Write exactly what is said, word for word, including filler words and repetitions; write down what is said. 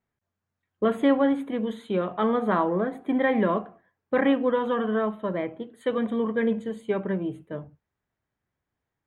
La seua distribució en les aules tindrà lloc per rigorós ordre alfabètic segons l'organització prevista.